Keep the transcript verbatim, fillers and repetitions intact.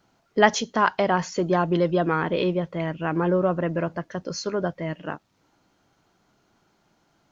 La città era assediabile via mare e via terra, ma loro avrebbero attaccato solo da terra.